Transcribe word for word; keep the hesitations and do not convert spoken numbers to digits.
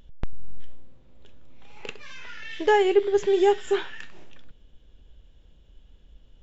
Да, я люблю посмеяться.